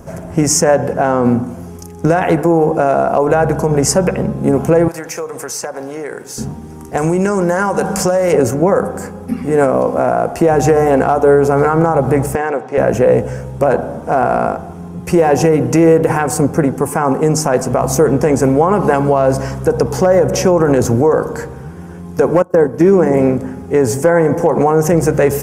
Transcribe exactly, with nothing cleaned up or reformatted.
He said, um, "La'ibu awladukum li sab'in." You know, play with your children for seven years. And we know now that play is work. You know, uh, Piaget and others. I mean, I'm not a big fan of Piaget, but uh, Piaget did have some pretty profound insights about certain things. And one of them was that the play of children is work. That what they're doing is very important. One of the things that they